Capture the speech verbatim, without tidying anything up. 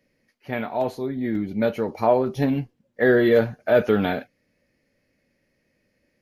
can also use Metropolitan Area Ethernet.